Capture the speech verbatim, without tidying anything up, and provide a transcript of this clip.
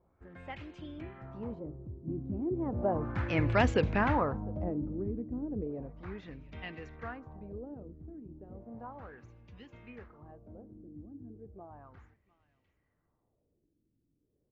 seventeen Fusion. You can have both. Impressive power and great economy in a Fusion and is priced below thirty thousand dollars. This vehicle has less than one hundred miles.